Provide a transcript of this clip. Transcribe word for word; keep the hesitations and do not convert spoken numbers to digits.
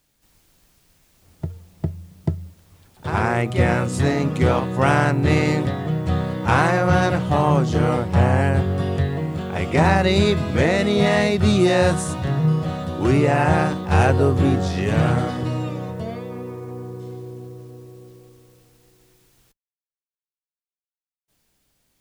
I can't think of running, I wanna hold your hand. I got it, many ideas, we are Adovision.